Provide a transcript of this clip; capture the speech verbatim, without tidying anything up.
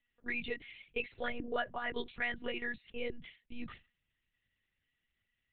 region. Explain what Bible translators in the